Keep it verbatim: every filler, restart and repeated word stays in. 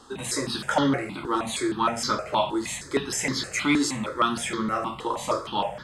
the sense of comedy that runs through one subplot. We get the sense of treason that runs through another plot subplot.